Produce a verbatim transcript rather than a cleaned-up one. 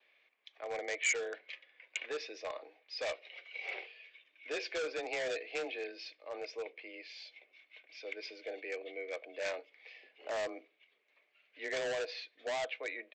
I want to make sure this is on. So this goes in here and it hinges on this little piece, so this is going to be able to move up and down. Um, you're going to want to watch what you're